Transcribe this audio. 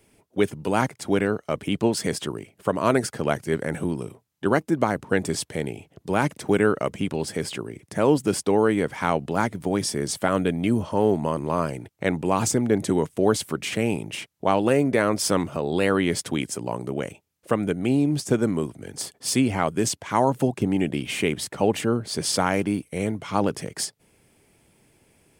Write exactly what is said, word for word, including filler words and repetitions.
with Black Twitter, A People's History from Onyx Collective and Hulu. Directed by Prentice Penny, Black Twitter, A People's History tells the story of how Black voices found a new home online and blossomed into a force for change while laying down some hilarious tweets along the way. From the memes to the movements, see how this powerful community shapes culture, society, and politics.